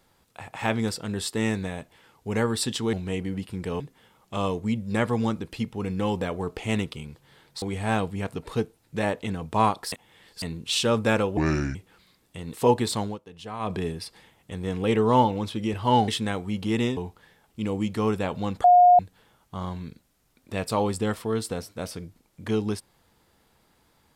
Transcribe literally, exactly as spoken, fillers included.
having us understand that whatever situation maybe we can go, uh, we never want the people to know that we're panicking. So we have, we have to put that in a box and shove that away and focus on what the job is. And then later on, once we get home, that we get in, you know, we go to that one person um, that's always there for us. That's, that's a good list.